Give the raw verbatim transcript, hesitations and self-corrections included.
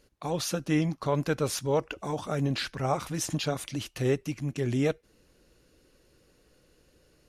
Außerdem konnte das Wort auch einen sprachwissenschaftlich tätigen Gelehrten